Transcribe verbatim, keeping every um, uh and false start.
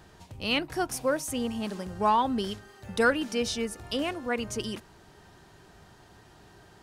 And cooks were seen handling raw meat, dirty dishes, and ready-to-eat